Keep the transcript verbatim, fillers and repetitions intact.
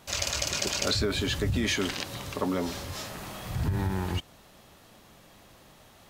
Арсений Васильевич, какие еще проблемы?